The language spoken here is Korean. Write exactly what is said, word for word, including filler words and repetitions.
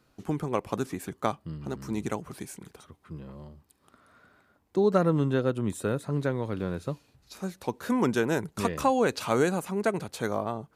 높은 평가를 받을 수 있을까 하는 음. 분위기라고 볼 수 있습니다. 그렇군요. 또 다른 문제가 좀 있어요? 상장과 관련해서? 사실 더 큰 문제는 카카오의 네. 자회사 상장 자체가